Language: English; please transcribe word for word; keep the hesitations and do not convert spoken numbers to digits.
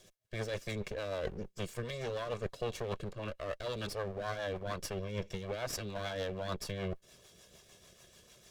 because I think uh, the, for me, a lot of the cultural component or elements are why I want to leave the U S and why I want to